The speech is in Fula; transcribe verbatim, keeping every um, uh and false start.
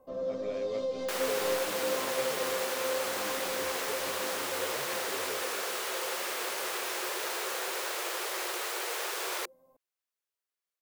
Ablaye Wade